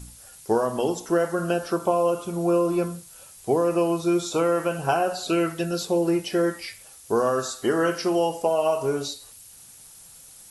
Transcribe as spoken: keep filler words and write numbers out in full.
For our most reverend Metropolitan William, for those who serve and have served in this holy church, for our spiritual fathers,